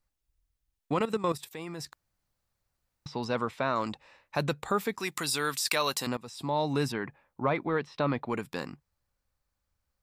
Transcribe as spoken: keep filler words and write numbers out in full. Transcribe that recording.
One of the most famous fossils ever found had the perfectly preserved skeleton of a small lizard right where its stomach would have been.